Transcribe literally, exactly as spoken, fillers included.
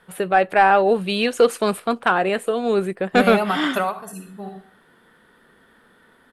Você vai pra ouvir os seus fãs cantarem a sua música. É uma troca, assim, tipo,